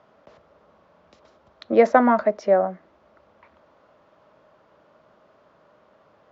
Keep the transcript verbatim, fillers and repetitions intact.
я сама хотела